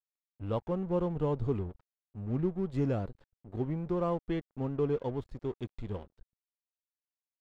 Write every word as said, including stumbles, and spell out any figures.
লকনবরম হ্রদ হল মুলুগু জেলার গোবিন্দরাওপেট মন্ডলে অবস্থিত একটি হ্রদ।